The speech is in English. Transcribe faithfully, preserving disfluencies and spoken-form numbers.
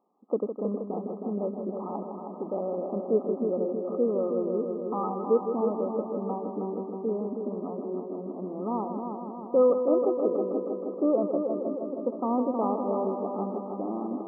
the distinction in those two types today and see if we can get a clearer read on which one it is that you might be experiencing or using in your life. So empathy, true empathy, is defined as our ability to understand